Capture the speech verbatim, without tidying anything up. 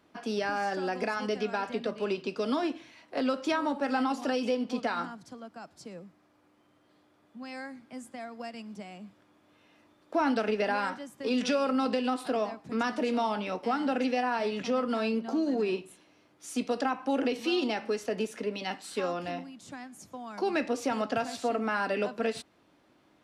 al grande dibattito politico. Noi eh, lottiamo per la nostra identità. Quando arriverà il giorno del nostro matrimonio? Quando arriverà il giorno in cui si potrà porre fine a questa discriminazione? Come possiamo trasformare l'oppressione